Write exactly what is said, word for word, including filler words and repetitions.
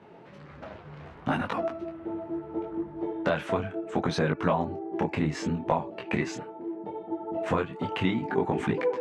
Nei, nettopp. Derfor fokuserer planen på krisen bak krisen. For i krig og konflikt